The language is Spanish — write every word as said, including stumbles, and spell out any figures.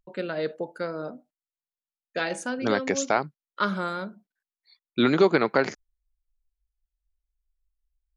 que la época calza, En la que digamos. está. Ajá. Lo único que no calza